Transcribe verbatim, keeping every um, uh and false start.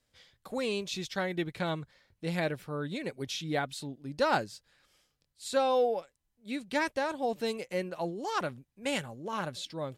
queen, she's trying to become the head of her unit, which she absolutely does. So you've got that whole thing, and a lot of, man, a lot of strong